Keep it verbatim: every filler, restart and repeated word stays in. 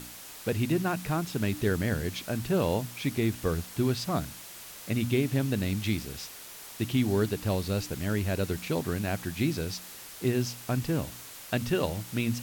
But he did not consummate their marriage until she gave birth to a son, and he gave him the name Jesus. The key word that tells us that Mary had other children after Jesus is until. Until means